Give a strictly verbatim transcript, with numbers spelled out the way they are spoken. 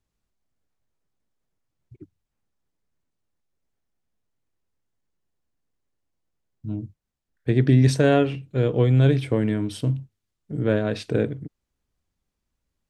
Hı. Peki bilgisayar e, oyunları hiç oynuyor musun? Veya işte